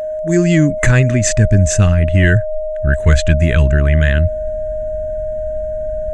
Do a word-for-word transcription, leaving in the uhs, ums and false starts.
"Will you kindly step inside here?" requested the elderly man.